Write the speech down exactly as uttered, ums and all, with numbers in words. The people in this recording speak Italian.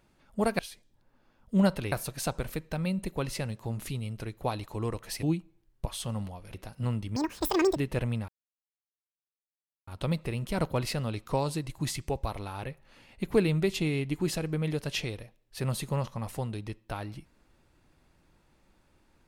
Un ragazzo, un atleta che sa perfettamente quali siano i confini entro i quali coloro che si lui possono muovere, non di meno estremamente determinato a mettere in chiaro quali siano le cose di cui si può parlare e quelle invece di cui sarebbe meglio tacere se non si conoscono a fondo i dettagli